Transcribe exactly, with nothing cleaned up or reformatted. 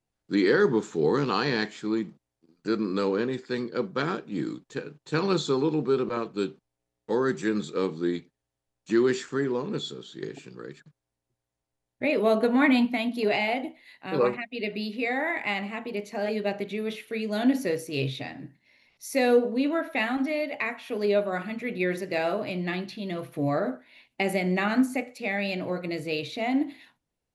the air before, and I actually didn't know anything about you. T- tell us a little bit about the origins of the Jewish Free Loan Association, Rachel. Great. Well, good morning. Thank you, Ed. Uh, we're happy to be here and happy to tell you about the Jewish Free Loan Association. So we were founded actually over one hundred years ago in nineteen oh four as a non-sectarian organization